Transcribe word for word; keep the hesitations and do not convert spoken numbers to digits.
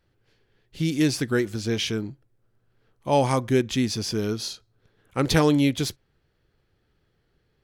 He is the great physician. Oh, how good Jesus is. I'm telling you, just